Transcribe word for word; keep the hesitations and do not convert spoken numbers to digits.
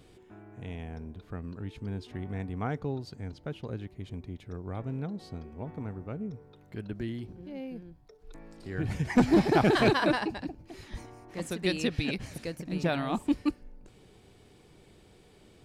And from Reach Ministry, Mandy Michaels, and special education teacher Robin Nelson. Welcome, everybody. Good to be Yay. here. Good also to good be. to be. It's good to be in general.